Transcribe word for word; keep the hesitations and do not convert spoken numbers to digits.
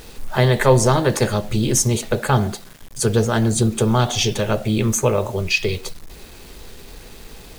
Eine kausale Therapie ist nicht bekannt, so dass eine symptomatische Therapie im Vordergrund steht.